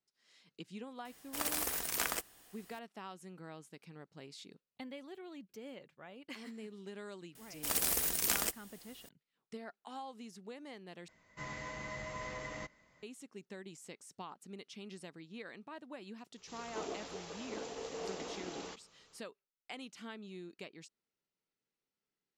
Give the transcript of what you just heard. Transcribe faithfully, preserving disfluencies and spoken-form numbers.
If you don't like the rules, we've got a thousand girls that can replace you. And they literally did, right? And they literally right. did. It's not a competition. There are all these women that are basically thirty-six spots. I mean, it changes every year. And by the way, you have to try out every year for the cheerleaders. So anytime you get your